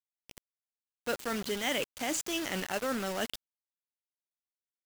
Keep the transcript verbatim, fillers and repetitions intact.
but from genetic testing and other molecular